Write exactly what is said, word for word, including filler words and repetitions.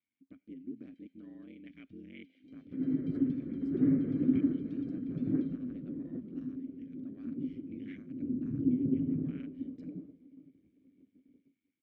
ปรับเปลี่ยนรูปแบบเล็กน้อยนะครับเพื่อให้ปรับให้เหมาะสมกับการสอนนะครับมีการจัดทำออนไลน์นะครับแต่ว่าเนื้อหาต่างๆเนี่ยเรียกได้ว่าจะ